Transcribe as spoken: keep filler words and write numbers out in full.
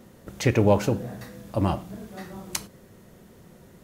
theatre workshop ama